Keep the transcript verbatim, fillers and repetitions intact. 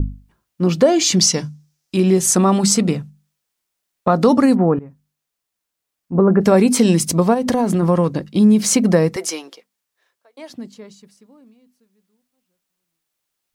Нуждающимся или самому себе? По доброй воле. Благотворительность бывает разного рода, и не всегда это деньги. Конечно, чаще всего имеются в виду...